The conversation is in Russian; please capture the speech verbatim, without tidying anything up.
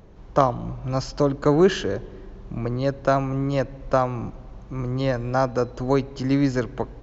Там настолько выше. Мне там нет там. Мне надо твой телевизор показать.